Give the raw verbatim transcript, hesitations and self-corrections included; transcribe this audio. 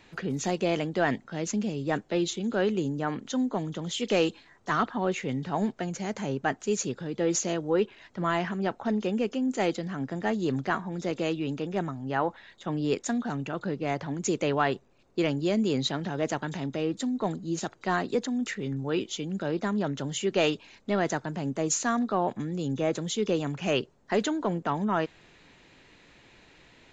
權勢嘅領導人，佢喺星期日被選舉連任中共總書記，打破傳統並且提拔支持佢對社會同埋陷入困境嘅經濟進行更加嚴格控制嘅願景嘅盟友，從而增強咗佢嘅統治地位。二零二一年上台嘅習近平被中共二十屆一中全會選舉擔任總書記，呢位習近平第三個五年嘅總書記任期。喺中共黨內